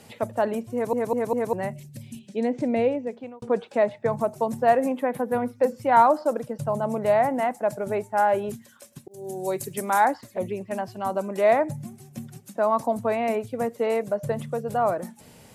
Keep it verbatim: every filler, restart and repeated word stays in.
capitalista e revolucionária, né? E nesse mês, aqui no podcast Peão quatro ponto zero, a gente vai fazer um especial sobre a questão da mulher, né? Para aproveitar aí o oito de março, que é o Dia Internacional da Mulher. Então acompanha aí que vai ter bastante coisa da hora.